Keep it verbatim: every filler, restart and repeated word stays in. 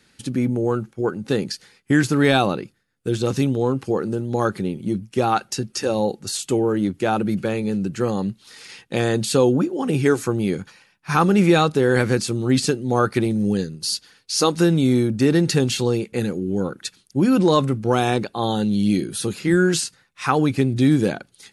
to be more important things. Here's the reality. There's nothing more important than marketing. You've got to tell the story. You've got to be banging the drum. And so we want to hear from you. How many of you out there have had some recent marketing wins? Something you did intentionally and it worked. We would love to brag on you. So here's how we can do that.